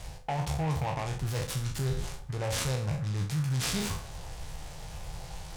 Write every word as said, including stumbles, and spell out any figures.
Entre autres, on va parler des activités de la chaîne Les Ducs du Chypre.